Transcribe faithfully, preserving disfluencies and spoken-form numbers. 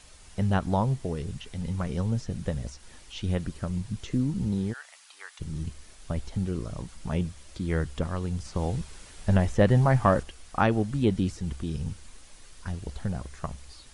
In that long voyage, and in my illness at Venice, she had become too near and dear to me, my tender love, my dear darling soul, and I said in my heart, I will be a decent being. I will turn out trumps.